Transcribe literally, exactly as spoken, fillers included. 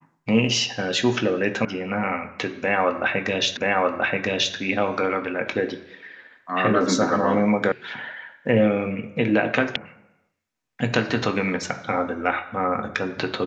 ماشي، هشوف لو لقيتها هنا بتتباع ولا حاجة اشتريها ولا حاجة اشتريها وأجرب الأكلة دي. اه حلو لازم الصراحة، أنا عمري تجربها. ما جربت. أم، اللي أكلت أكلت طاجن مسقعة باللحمة، أكلت